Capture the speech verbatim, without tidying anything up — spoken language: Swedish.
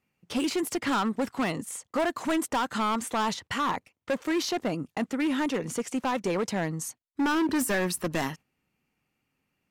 Occasions to come with Quince. Go to quince.com slash pack for free shipping and three hundred sixty-five day returns. Mom deserves the best.